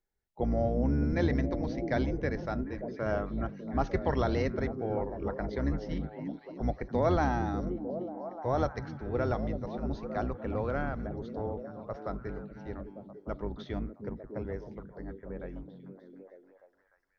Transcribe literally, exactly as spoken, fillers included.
como un elemento musical interesante, o sea, na- más que por la letra y por la canción en sí, como que toda la, toda la textura, la ambientación musical, lo que logra, me gustó bastante lo que hicieron. La producción, creo que tal vez lo que tenga que ver ahí.